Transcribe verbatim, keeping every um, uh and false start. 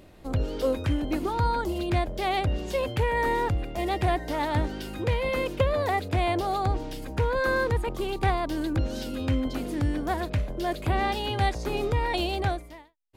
臆病になってしかなかった願ってもこの先多分真実は分かりはしないのさ。